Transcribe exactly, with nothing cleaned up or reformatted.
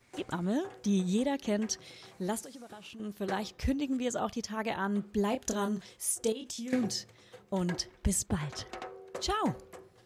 Hebamme, die jeder kennt. Lasst euch überraschen, vielleicht kündigen wir es auch die Tage an. Bleibt dran, stay tuned und bis bald. Ciao!